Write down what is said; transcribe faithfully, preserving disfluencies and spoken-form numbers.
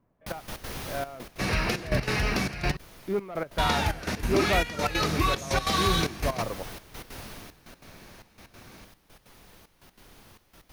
Ymmärretään, että jokaisella ihmisellä on ihmisarvo.